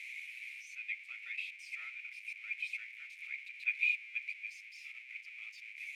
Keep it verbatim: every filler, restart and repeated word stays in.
Sending vibration strong enough to register in earthquake detection mechanisms hundreds of miles away.